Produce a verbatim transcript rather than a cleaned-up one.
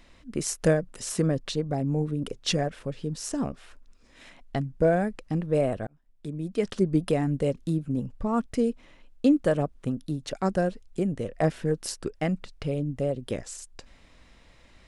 disturbed the symmetry by moving a chair for himself, and Berg and Vera immediately began their evening party, interrupting each other in their efforts to entertain their guest.